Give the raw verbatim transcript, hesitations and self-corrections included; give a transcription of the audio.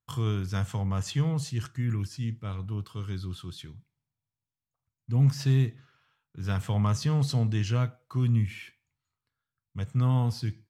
D'autres informations circulent aussi par d'autres réseaux sociaux. Donc ces informations sont déjà connues. Maintenant, ce